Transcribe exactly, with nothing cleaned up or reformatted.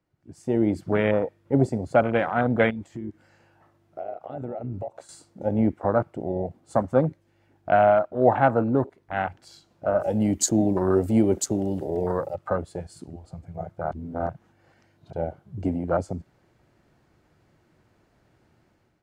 the series where every single Saturday I am going to uh, either unbox a new product or something, uh, or have a look at uh, a new tool or review a tool or a process or something like that, and uh, to give you guys some